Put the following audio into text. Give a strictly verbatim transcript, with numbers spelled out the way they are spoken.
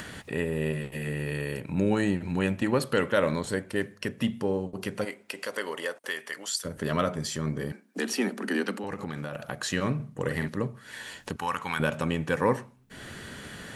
eh, muy, muy antiguas, pero claro, no sé qué, qué tipo, qué, ta- qué categoría te, te gusta, te llama la atención de, del cine, porque yo te puedo recomendar acción, por ejemplo, te puedo recomendar también terror,